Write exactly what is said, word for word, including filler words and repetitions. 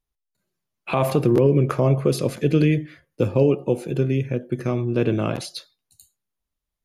After the Roman conquest of Italy, the whole of Italy had become Latinized.